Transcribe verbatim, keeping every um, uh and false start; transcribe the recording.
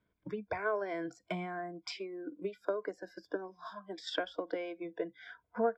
rebalance and to refocus. If it's been a long and stressful day, if you've been working